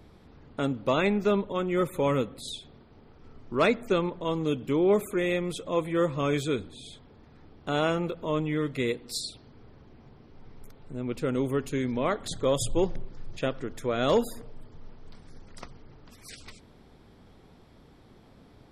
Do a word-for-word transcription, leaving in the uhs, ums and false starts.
and bind them on your foreheads. Write them on the door frames of your houses and on your gates. And then we turn over to Mark's Gospel, chapter twelve.